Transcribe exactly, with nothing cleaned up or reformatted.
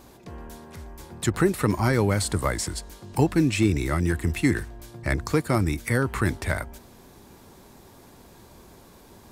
To print from iOS devices, open Genie on your computer and click on the AirPrint tab.